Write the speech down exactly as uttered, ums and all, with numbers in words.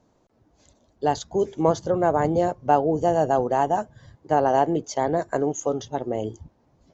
L'escut mostra una banya beguda de daurada de l'edat mitjana en un fons vermell.